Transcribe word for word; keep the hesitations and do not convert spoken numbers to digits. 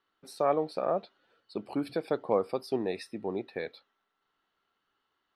Zahlungsart, so prüft der Verkäufer zunächst die Bonität.